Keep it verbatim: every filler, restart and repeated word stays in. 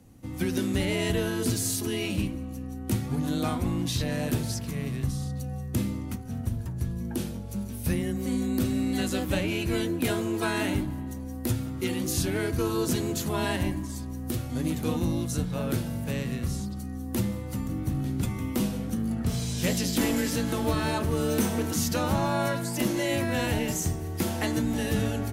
Through the meadows asleep, when long shadows cast, thin as a vagrant young vine, it encircles and twines, and it holds the heart fast. Catches dreamers in the wildwood with the stars in their eyes and the moon